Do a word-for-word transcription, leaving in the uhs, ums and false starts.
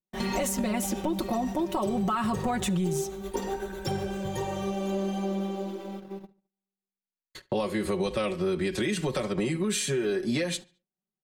sbs.com.au barra português. Olá, viva, boa tarde, Beatriz, boa tarde, amigos. E este